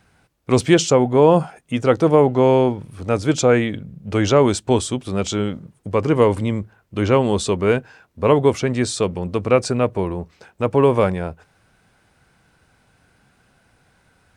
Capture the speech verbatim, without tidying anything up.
rozpieszczał go i traktował go w nadzwyczaj dojrzały sposób, to znaczy upatrywał w nim dojrzałą osobę, brał go wszędzie z sobą, do pracy na polu, na polowania.